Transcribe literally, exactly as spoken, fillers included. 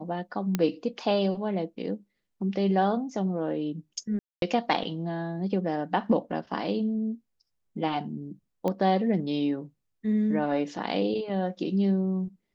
và công việc tiếp theo á là kiểu công ty lớn, xong rồi Ừ. kiểu các bạn ờ, nói chung là bắt buộc là phải làm ô tê rất là nhiều, Ừ. rồi phải ờ, kiểu như